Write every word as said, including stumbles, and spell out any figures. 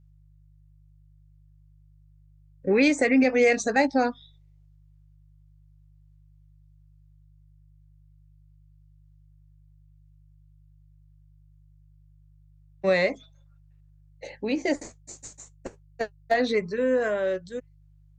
Oui, salut Gabriel, ça va et toi? Ouais, oui, c'est ça. J'ai deux, euh, deux.